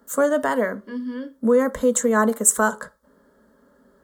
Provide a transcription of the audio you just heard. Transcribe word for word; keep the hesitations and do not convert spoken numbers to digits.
for the better. Mm-hmm. We are patriotic as fuck.